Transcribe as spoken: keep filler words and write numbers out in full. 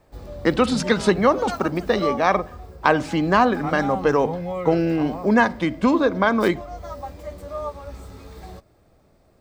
Entonces, que el Señor nos permita llegar al final, hermano, pero con una actitud, hermano, y